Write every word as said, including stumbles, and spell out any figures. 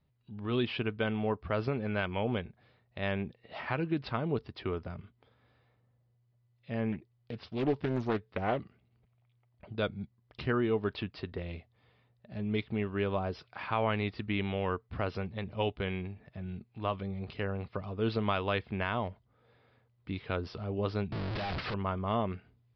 really should have been more present in that moment and had a good time with the two of them. And it's little things like that that carry over to today and make me realize how I need to be more present and open and loving and caring for others in my life now, because I wasn't that for my mom